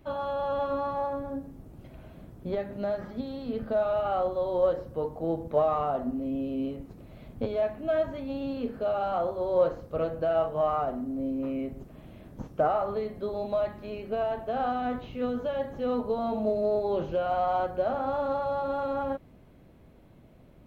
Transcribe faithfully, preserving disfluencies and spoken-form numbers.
Як наз'їхалось по купальниць, як наз'їхалось продавальниць, стали думать і гадать, що за цього мужа дать.